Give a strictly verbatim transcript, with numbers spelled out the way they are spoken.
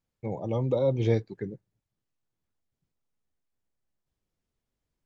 والوان بقى بيجات وكده.